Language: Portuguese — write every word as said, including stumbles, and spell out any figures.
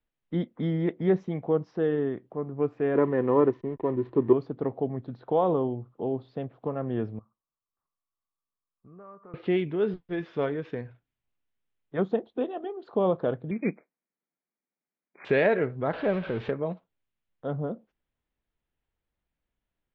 E, e, e assim, quando você, quando você era menor, assim, quando estudou, você trocou muito de escola ou, ou sempre ficou na mesma? Não, eu troquei duas vezes só, e assim. Eu sempre estudei na mesma escola, cara, acredita? Sério? Bacana, cara, isso é bom. Aham.